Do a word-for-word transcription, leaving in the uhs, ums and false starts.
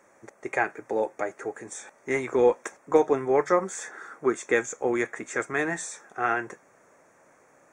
they can't be blocked by tokens. Then you got Goblin War Drums, which gives all your creatures menace, and